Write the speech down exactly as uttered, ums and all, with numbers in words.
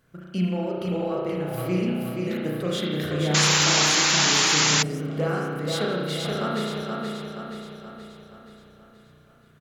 אמו, אמו בן אביב, נכדתו של יחיה, ושל המשפחה,